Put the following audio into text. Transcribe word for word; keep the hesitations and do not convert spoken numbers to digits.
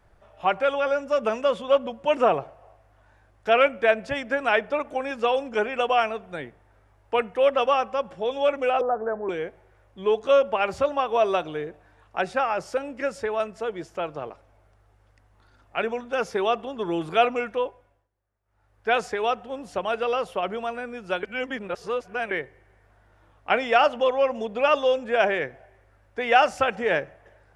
हॉटेलवाल्यांचा धंदा सुद्धा दुप्पट झाला, कारण त्यांच्या इथे नाहीतर कोणी जाऊन घरी डबा आणत नाही, पण तो डबा आता फोनवर मिळायला लागल्यामुळे लोक पार्सल मागवायला लागले. अशा असंख्य सेवांचा विस्तार झाला आणि म्हणून त्या सेवातून रोजगार मिळतो, त्या सेवातून समाजाला स्वाभिमानाने जगणे बी नसणारे. आणि याचबरोबर मुद्रा लोन जे आहे ते याचसाठी आहे